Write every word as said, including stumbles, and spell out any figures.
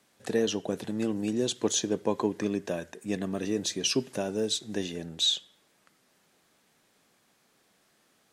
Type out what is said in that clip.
Tres o quatre mil milles pot ser de poca utilitat i en emergències sobtades de gens.